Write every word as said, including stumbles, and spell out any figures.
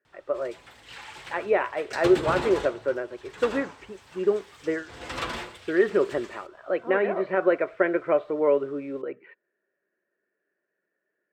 But like, I, yeah, I, I was watching this episode and I was like, it's so weird. We don't there. There is no pen pal now. Like oh, now, no. you just have like a friend across the world who you like.